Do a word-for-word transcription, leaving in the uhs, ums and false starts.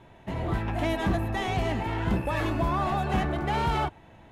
I can't understand why you won't let me know.